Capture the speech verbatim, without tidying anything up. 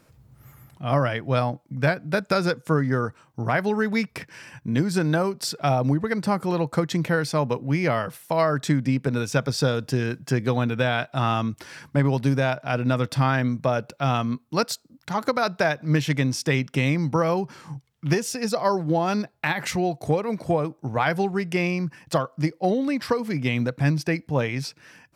All right. Well, that, that does it for your rivalry week news and notes. Um, we were going to talk a little coaching carousel, but we are far too deep into this episode to, to go into that. Um, maybe we'll do that at another time, but um, let's talk about that Michigan State game, bro. This is our one actual quote unquote rivalry game. It's our, the only trophy game that Penn State plays.